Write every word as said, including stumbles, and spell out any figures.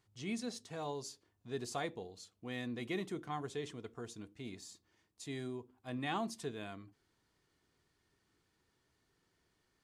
Jesus tells the disciples, when they get into a conversation with a person of peace, to announce to them